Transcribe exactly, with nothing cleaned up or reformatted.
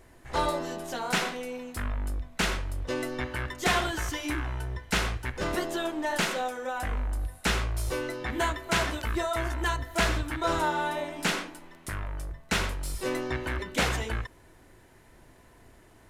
all the time. Jealousy, bitterness are right. Not friends of yours, not friends of mine.